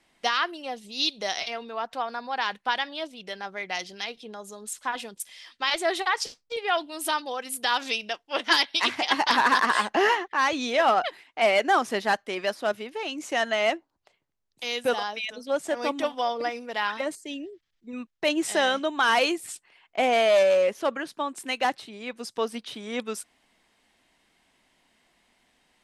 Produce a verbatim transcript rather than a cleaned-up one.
da minha vida é o meu atual namorado, para a minha vida, na verdade, né? Que nós vamos ficar juntos. Mas eu já tive alguns amores da vida por aí. Aí, ó. É, não, você já teve a sua vivência, né? Pelo menos Exato. você É muito tomou bom uma lembrar. escolha assim, hum, É, pensando mais é, sobre os pontos negativos, positivos.